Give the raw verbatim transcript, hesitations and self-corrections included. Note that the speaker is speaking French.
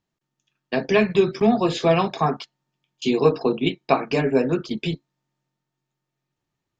La plaque de plomb reçoit l'empreinte, qui est reproduite par galvanotypie.